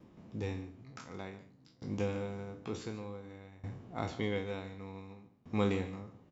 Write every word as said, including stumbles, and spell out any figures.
then like the person will ask me whether I know Malay or not